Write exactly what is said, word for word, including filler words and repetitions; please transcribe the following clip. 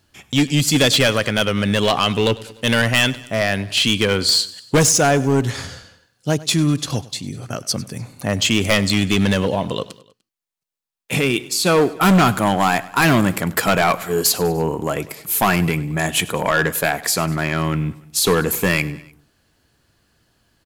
You you see that she has like another manila envelope in her hand, and she goes, Wes, I would like to talk to you about something. And she hands you the manila envelope. Hey, so I'm not gonna lie, I don't think I'm cut out for this whole, like, finding magical artifacts on my own sort of thing.